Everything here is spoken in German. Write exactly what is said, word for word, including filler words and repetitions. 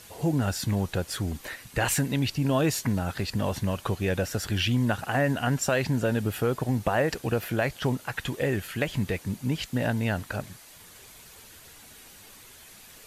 Hungersnot dazu. Das sind nämlich die neuesten Nachrichten aus Nordkorea, dass das Regime nach allen Anzeichen seine Bevölkerung bald oder vielleicht schon aktuell flächendeckend nicht mehr ernähren kann.